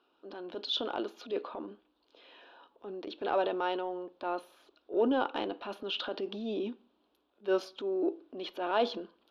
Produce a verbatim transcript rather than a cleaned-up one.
Und dann wird es schon alles zu dir kommen. Und ich bin aber der Meinung, dass ohne eine passende Strategie wirst du nichts erreichen.